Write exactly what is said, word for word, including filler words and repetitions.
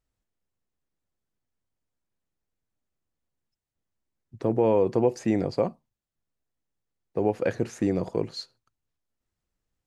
طابا طابا في سينا صح؟ طابا في اخر سينا خالص.